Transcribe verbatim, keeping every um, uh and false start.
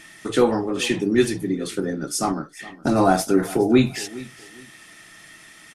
switch over and we're going to shoot the music videos for the end of the summer in the last three or four weeks.